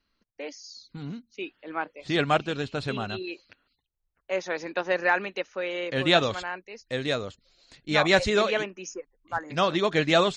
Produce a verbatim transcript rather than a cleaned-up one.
Uh-huh. Sí, el martes. Sí, el martes de esta semana. Y eso es, entonces realmente fue, fue el día una dos, semana antes. El día dos. Y no, había el, sido... El día veintisiete. Vale, no, digo que el día dos